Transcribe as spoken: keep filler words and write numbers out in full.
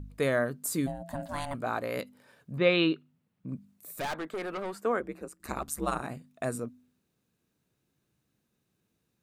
there to complain about it. They fabricated a whole story because cops lie as a